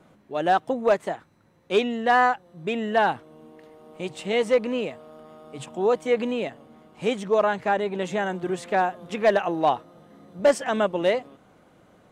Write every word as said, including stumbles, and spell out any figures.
ولا قوة إلا بالله هیچ هێزێک نییە هیچ قووەتێک نییە هیچ گۆڕانکارێک لە ژیانم دروستکە جگە لە ئەڵڵاه بەس ئەمە بڵێ